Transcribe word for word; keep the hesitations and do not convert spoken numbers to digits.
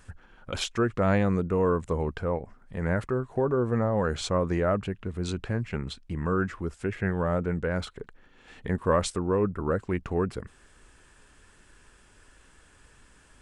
a strict eye on the door of the hotel, and after a quarter of an hour saw the object of his attentions emerge with fishing rod and basket, and cross the road directly towards him.